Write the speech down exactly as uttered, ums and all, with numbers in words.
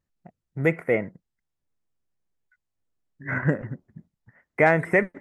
بيج فان. كان كسبت.